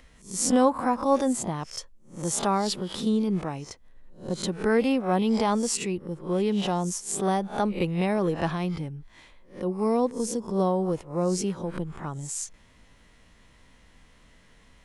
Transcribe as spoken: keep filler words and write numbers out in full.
The snow crackled and snapped. The stars were keen and bright. But to Birdie, running down the street with William John's sled thumping merrily behind him, the world was aglow with rosy hope and promise.